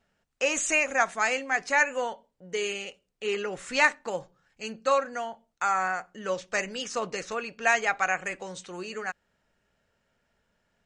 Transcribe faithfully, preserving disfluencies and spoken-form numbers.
ese Rafael Machargo de eh, los fiascos en torno a los permisos de sol y playa para reconstruir una